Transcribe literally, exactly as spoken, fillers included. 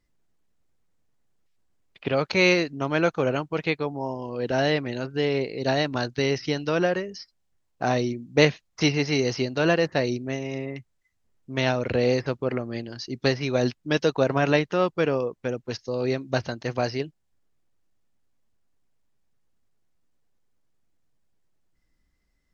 Creo que no me lo cobraron porque como era de menos de, era de más de cien dólares, ahí, ve, sí, sí, sí, de cien dólares ahí me, me ahorré eso por lo menos. Y pues igual me tocó armarla y todo, pero, pero pues todo bien, bastante fácil.